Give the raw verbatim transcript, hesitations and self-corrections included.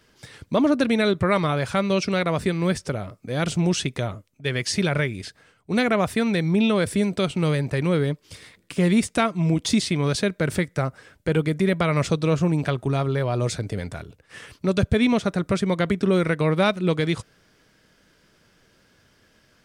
Vamos a terminar el programa dejándoos una grabación nuestra de Ars Música de Vexila Regis, una grabación de mil novecientos noventa y nueve que dista muchísimo de ser perfecta, pero que tiene para nosotros un incalculable valor sentimental. Nos despedimos hasta el próximo capítulo y recordad lo que dijo